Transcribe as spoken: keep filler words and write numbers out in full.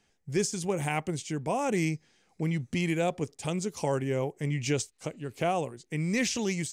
This is what happens to your body when you beat it up with tons of cardio and you just cut your calories. Initially, you